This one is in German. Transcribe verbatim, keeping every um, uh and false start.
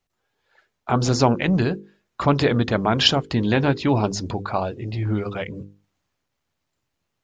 Am Saisonende konnte er mit der Mannschaft den Lennart-Johansson-Pokal in die Höhe recken.